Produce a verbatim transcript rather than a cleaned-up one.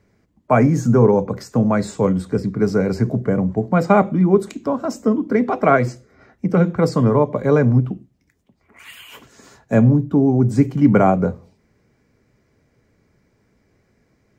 Países da Europa que estão mais sólidos, que as empresas aéreas recuperam um pouco mais rápido, e outros que estão arrastando o trem para trás. Então a recuperação na Europa ela é muito, é muito desequilibrada.